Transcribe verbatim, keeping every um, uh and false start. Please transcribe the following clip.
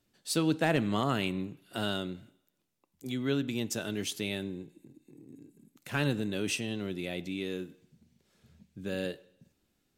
So with that in mind, um, you really begin to understand kind of the notion or the idea that